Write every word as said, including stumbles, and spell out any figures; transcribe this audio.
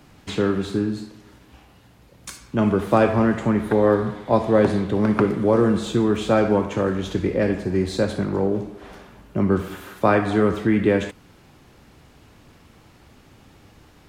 services. Number five hundred twenty-four, authorizing delinquent water and sewer sidewalk charges to be added to the assessment roll. Number five oh three dash